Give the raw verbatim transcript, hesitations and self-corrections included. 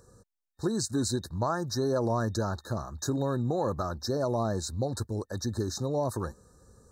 Please visit my J L I dot com to learn more about J L I's multiple educational offerings.